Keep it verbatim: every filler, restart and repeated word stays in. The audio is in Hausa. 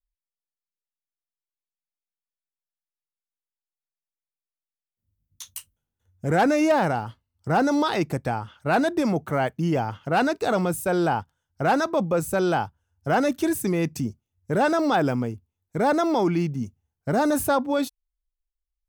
Ranar yara, ranar ma'aikata, ranar dimokuraɗiyya, ranar ƙaramar sallah, ranar babbar sallah, ranar Kirsimeti, ranar malamai, ranar maulidi, ranar sabuwar